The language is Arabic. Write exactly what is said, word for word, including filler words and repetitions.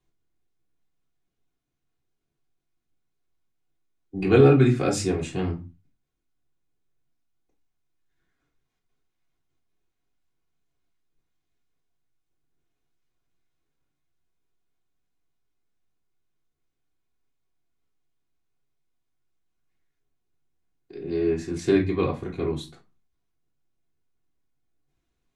جبال الألب دي في آسيا مش هنا. إيه، سلسلة جبال أفريقيا الوسطى.